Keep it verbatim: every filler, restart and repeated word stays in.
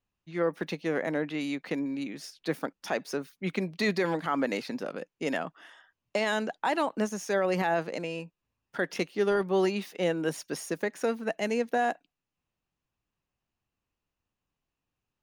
your particular energy, you can use different types of, you can do different combinations of it, you know? And I don't necessarily have any particular belief in the specifics of the, any of that.